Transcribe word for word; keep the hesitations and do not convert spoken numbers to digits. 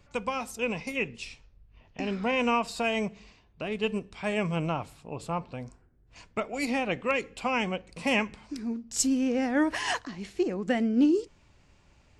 the bus in a hedge and ran off saying they didn't pay him enough or something. But we had a great time at camp. Oh dear, I feel the need